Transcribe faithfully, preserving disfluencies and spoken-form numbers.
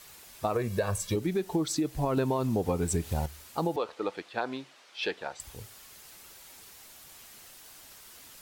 برای دستیابی به کرسی پارلمان مبارزه کرد، اما با اختلاف کمی شکست خورد.